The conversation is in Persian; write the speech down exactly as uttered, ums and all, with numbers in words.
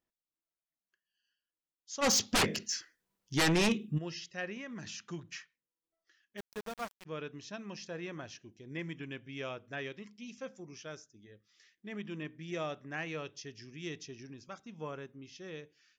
ساسپکت یعنی مشتری مشکوک. ابتدا وقتی وارد میشن مشتری مشکوکه، نمیدونه بیاد نیاد. این قیف فروش است دیگه، نمیدونه بیاد نیاد، چجوریه چجوری نیست. وقتی وارد میشه